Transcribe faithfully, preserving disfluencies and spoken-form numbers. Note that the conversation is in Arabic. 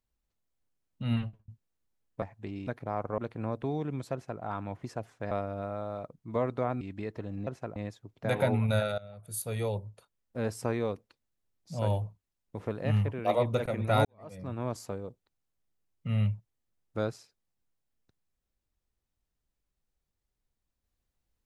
امم. راح بيذاكر على الراجل، لكن هو طول المسلسل أعمى وفي سفاح برضه عندي بيقتل الناس وبتاع ده وهو كان آه، في الصياد. آه، الصياد. الصياد. اه. وفي امم الآخر العرب يجيب ده لك كان إن بتاع هو اليابان. أصلا هو الصياد. امم. بس